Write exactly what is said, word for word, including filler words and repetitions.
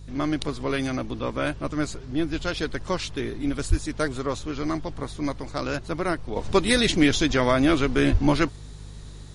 Mamy pozwolenia na budowę, natomiast w międzyczasie te koszty inwestycji tak wzrosły, że nam po prostu na tą halę zabrakło. Podjęliśmy jeszcze działania, żeby może